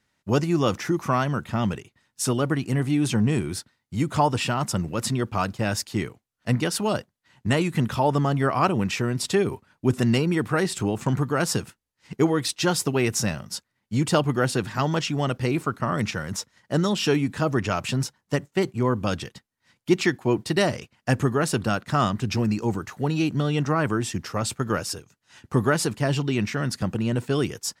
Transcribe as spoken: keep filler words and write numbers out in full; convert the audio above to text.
Whether you love true crime or comedy, celebrity interviews or news, you call the shots on what's in your podcast queue. And guess what? Now you can call them on your auto insurance too with the Name Your Price tool from Progressive. It works just the way it sounds. You tell Progressive how much you want to pay for car insurance, and they'll show you coverage options that fit your budget. Get your quote today at Progressive dot com to join the over twenty-eight million drivers who trust Progressive. Progressive Casualty Insurance Company and Affiliates.